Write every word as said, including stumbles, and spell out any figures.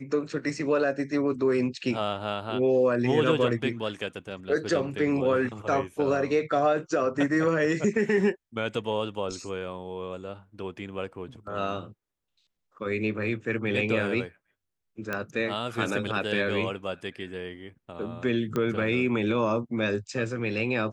एकदम छोटी सी बॉल आती थी वो दो इंच की, हाँ हाँ हाँ, वो वाली वो जो रबड़ की जंपिंग बॉल कहते थे हम लोग उसको, जंपिंग जंपिंग बॉल, बॉल भाई टप साहब। करके कहाँ जाती थी भाई। मैं तो बहुत बॉल खोया हूँ, वो वाला दो तीन बार खो चुका हूँ मैं। हाँ, कोई नहीं भाई, फिर ये मिलेंगे तो है अभी, भाई। जाते हैं हाँ, फिर से खाना मिला खाते हैं जाएगा अभी। और बातें की जाएगी, हाँ। बिल्कुल भाई, चलो। मिलो अब, मैं अच्छे से मिलेंगे अब।